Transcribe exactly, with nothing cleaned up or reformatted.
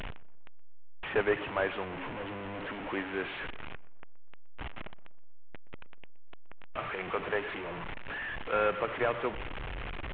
Deixa eu ver aqui mais um, mais um último quiz desse. Ok, encontrei aqui um. Uh, para criar o teu